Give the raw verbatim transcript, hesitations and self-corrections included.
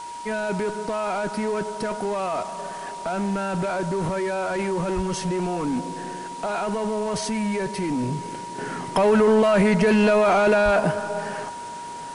بالطاعة والتقوى. أما بعد، فيا أيها المسلمون، أعظم وصية قول الله جل وعلا: